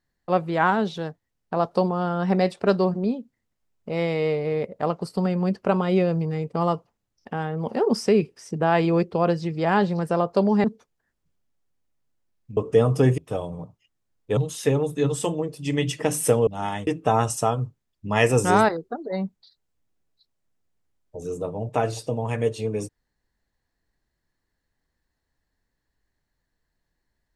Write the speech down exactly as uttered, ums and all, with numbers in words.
ela viaja, ela toma remédio para dormir, é, ela costuma ir muito para Miami, né? Então ela, ah, eu não eu não sei se dá aí oito horas de viagem, mas ela toma um remédio. Eu tento evitar. Então, eu não sei, eu não, eu não sou muito de medicação, ah, evitar, sabe? Mas às vezes, Ah, eu também. às vezes dá vontade de tomar um remedinho mesmo.